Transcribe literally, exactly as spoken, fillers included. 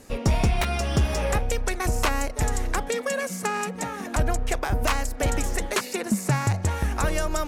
I be when I side, I be when I side. I don't care about vibes, baby, set that shit aside. All your mama